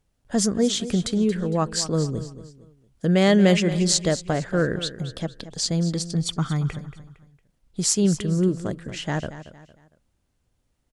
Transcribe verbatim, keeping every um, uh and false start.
Presently she continued her walk slowly. The man measured his step by hers and kept at the same distance behind her. He seemed to move like her shadow.